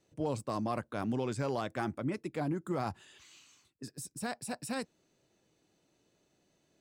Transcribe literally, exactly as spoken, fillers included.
puolisataa markkaa ja mulla oli sellainen kämppä. Miettikää nykyään, sä, sä, sä et